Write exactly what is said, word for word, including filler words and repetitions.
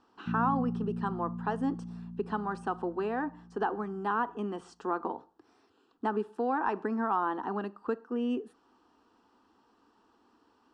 how we can become more present, become more self-aware so that we're not in this struggle. Now, before I bring her on, I want to quickly